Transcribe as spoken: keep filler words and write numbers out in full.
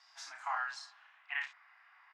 in the cars, and